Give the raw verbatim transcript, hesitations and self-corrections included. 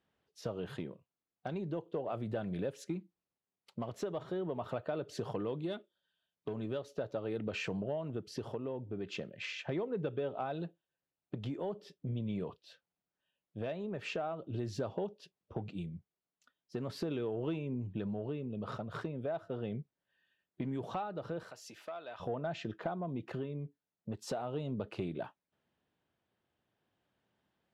צריך עיון. אני דוקטור אבידן מילבסקי, מרצה בכיר במחלקה לפסיכולוגיה באוניברסיטת אריאל בשומרון ופסיכולוג בבית שמש. היום נדבר על פגיעות מיניות, והאם אפשר לזהות פוגעים. זה נושא להורים, למורים, למחנכים ואחרים, במיוחד אחרי חשיפה לאחרונה של כמה מקרים מצערים בקהילה.